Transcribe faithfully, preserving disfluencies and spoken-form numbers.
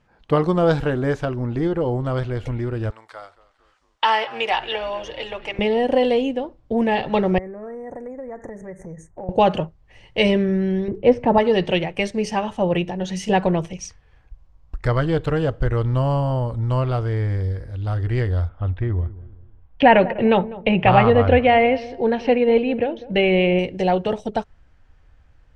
¿Tú alguna vez relees algún libro o una vez lees un libro y ya nunca? Ah, mira, los- lo que me he releído, una, bueno, me lo he releído ya tres veces, o cuatro. Em, es Caballo de Troya, que es mi saga favorita, no sé si la conoces. Caballo de Troya, pero no, no la de la griega antigua. Claro, c- no, eh, Ah, Caballo de vale. Troya es una serie de libros de- del autor J.